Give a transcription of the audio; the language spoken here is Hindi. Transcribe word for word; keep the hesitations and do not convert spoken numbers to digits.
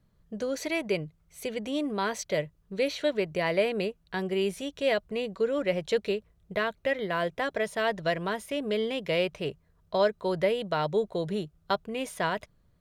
दूसरे दिन, सिवदीन मास्टर, विश्वविद्यालय में, अंग्रेज़ी के अपने गुरु रह चुके, डाक्टर लालता प्रसाद वर्मा से मिलने गये थे, और कोदई बाबू को भी, अपने साथ